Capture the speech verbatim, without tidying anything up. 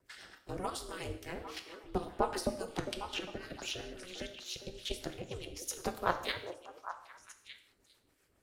Rozmaite, bo pomysł był taki, żeby przybliżyć historię miejsca. Dokładnie.